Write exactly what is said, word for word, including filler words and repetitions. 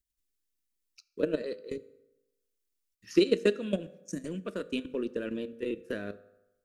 Bueno, eh eh, sí, ese es como, o sea, es un pasatiempo literalmente, o sea,